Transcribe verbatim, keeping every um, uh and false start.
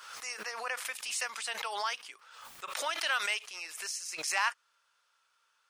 They, they, what if fifty-seven percent don't like you? The point that I'm making is this is exactly